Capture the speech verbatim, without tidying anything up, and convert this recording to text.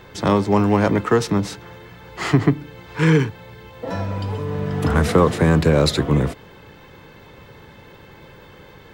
So I was wondering what happened to Christmas. I felt fantastic when I